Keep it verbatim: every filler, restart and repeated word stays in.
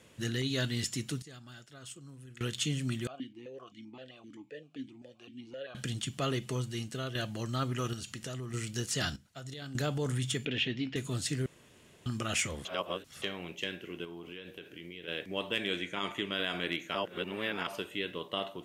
de lei, iar instituția a mai atras unu virgulă cinci milioane de euro din bani europeni pentru modernizarea principalei post de intrare a bolnavilor în spitalul județean. Adrian Gabor, vicepreședinte Consiliului în Brașov. E un centru de urgentă primire modern, eu zic ca în filmele americane. Nu e să fie dotat cu